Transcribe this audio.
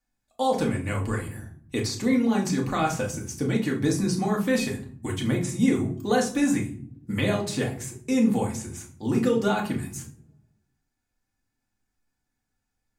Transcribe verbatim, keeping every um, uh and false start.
Ultimate no-brainer. It streamlines your processes to make your business more efficient, which makes you less busy. Mail checks, invoices, legal documents.